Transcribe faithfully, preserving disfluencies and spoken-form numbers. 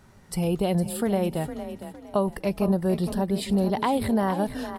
het heden en het verleden. Ook erkennen we de traditionele eigenaren